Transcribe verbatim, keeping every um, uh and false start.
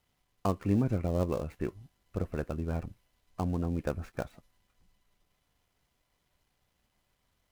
El clima és agradable a l'estiu, però fred a l'hivern, amb una humitat escassa.